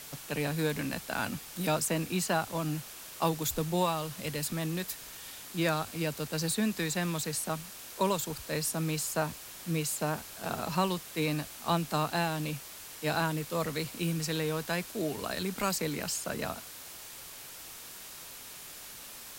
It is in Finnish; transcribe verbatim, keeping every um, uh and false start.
Batteria hyödynnetään. Ja sen isä on Augusto Boal, edesmennyt. Ja, ja tota, se syntyi semmoisissa olosuhteissa, missä, missä äh, haluttiin antaa ääni ja äänitorvi ihmisille, joita ei kuulla. Eli Brasiliassa. Ja